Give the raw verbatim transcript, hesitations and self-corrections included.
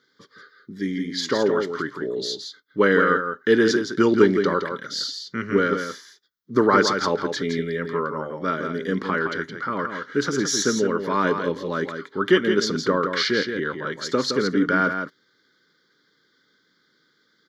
the Star Wars prequels, where it is, it is building, building darkness, darkness mm-hmm. with the rise, the rise of Palpatine, Palpatine, the Emperor, and all of that, and the Empire taking power. power. This has, this has a similar vibe, vibe of, like, like, we're getting, we're getting into some dark, dark shit here. Like, like stuff's, stuff's going to be bad. bad.